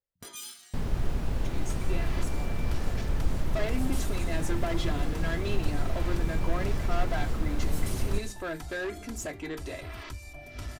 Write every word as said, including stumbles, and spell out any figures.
Fighting between Azerbaijan and Armenia over the Nagorno-Karabakh region continues for a third consecutive day.